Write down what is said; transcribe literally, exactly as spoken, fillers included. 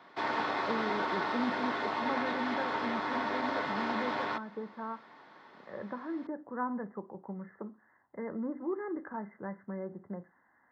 Eee, uyku okumalarında insanı böyle büyüledi adeta. Eee, daha önce Kur'an da çok okumuştum. Eee, mecburen bir karşılaşmaya gitmek.